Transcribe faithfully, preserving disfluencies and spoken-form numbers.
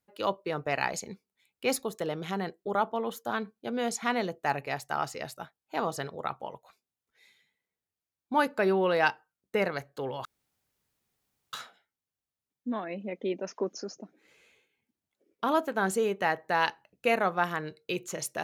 kaikki oppi on peräisin. Keskustelemme hänen urapolustaan ja myös hänelle tärkeästä asiasta, hevosen urapolku. Moikka Julia, tervetuloa. Moi ja kiitos kutsusta. Aloitetaan siitä, että kerro vähän itsestä.